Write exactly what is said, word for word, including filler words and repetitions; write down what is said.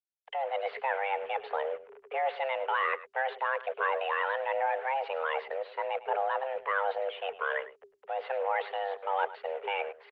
During the discovery of Gippsland, Pearson and Black first occupied the island under a grazing license, and they put eleven thousand sheep on it, with some horses, bullocks, and pigs.